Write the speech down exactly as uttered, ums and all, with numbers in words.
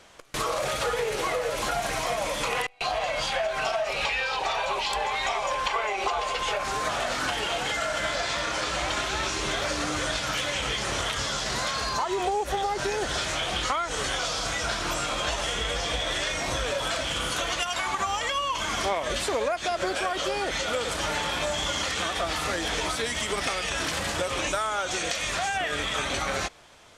Oh, you should have left that bitch right there. Look. I'm trying to say, you see, you keep on trying to let the dodge in it.